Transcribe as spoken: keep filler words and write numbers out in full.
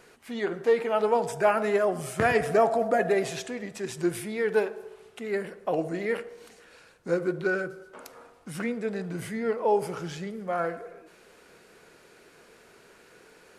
Vier, een teken aan de wand. Daniël vijf. Welkom bij deze studie. Het is de vierde keer alweer. We hebben de vrienden in de vuuroven gezien, waar